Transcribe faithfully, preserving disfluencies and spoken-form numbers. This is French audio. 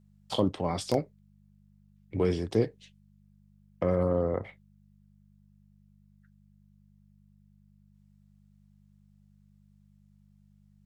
Troll pour l'instant, où elles étaient. Euh,